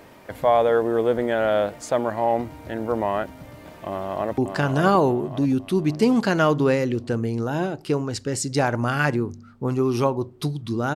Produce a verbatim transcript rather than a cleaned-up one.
Father, we were living in a summer home in Vermont. Uh, o canal do YouTube tem um canal do Hélio também lá, que é uma espécie de armário onde eu jogo tudo lá.